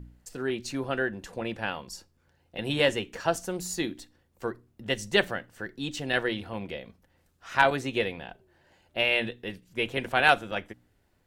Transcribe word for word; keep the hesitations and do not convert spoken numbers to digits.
three, two hundred twenty pounds, and he has a custom suit for that's different for each and every home game. How is he getting that? And it, they came to find out that like the